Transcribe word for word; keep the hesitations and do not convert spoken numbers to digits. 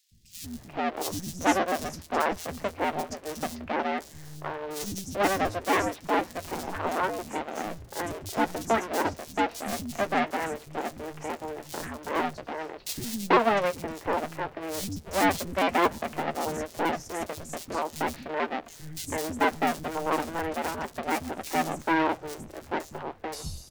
cables. One of them is splice, the two cables that we put together. Um, one of those are damaged splice, depending on how long the cable is. And what's important to us is especially for that damaged piece in the cable is how bad it's damaged. That way we can tell the company where to dig up the cable and replace maybe just a small section of it. And that saves them a lot of money. They don't have to wait till the cable fails and replace the whole thing.